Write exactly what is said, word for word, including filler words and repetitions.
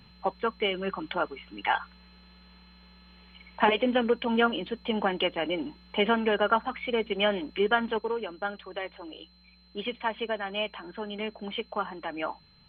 법적 대응을 검토하고 있습니다. 바이든 전 부통령 인수팀 관계자는 대선 결과가 확실해지면 일반적으로 연방조달청이 이십사 시간 안에 당선인을 공식화한다며